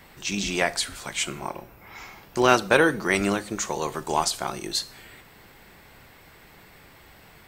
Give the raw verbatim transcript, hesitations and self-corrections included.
G G X reflection model. It allows better granular control over gloss values.